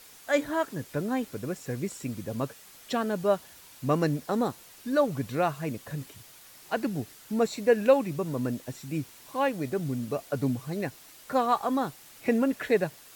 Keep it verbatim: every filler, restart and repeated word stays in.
ꯑꯩꯍꯥꯛꯅ ꯇꯉꯥꯏꯐꯗꯕ ꯁꯔꯚꯤꯁꯁꯤꯡꯒꯤꯗꯃꯛ ꯆꯥꯟꯅꯕ ꯃꯃꯟ ꯑꯃ ꯂꯧꯒꯗ꯭ꯔꯥ ꯍꯥꯏꯅ ꯈꯟꯈꯤ, ꯑꯗꯨꯕꯨ ꯃꯁꯤꯗ ꯂꯧꯔꯤꯕ ꯃꯃꯟ ꯑꯁꯤꯗꯤ ꯍꯥꯏꯋꯦꯗ ꯃꯨꯟꯕ ꯑꯗꯨꯝ ꯍꯥꯏꯅ ꯀꯥ ꯑꯃ ꯍꯦꯟꯃꯟꯈ꯭ꯔꯦꯗꯥ!